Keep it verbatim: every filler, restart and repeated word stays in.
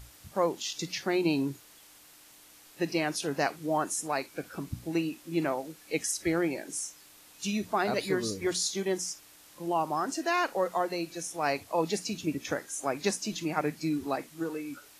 approach to training the dancer that wants like the complete, you know, experience. Do you find Absolutely. that your your students glom onto that, or are they just like, oh, just teach me the tricks, like just teach me how to do like really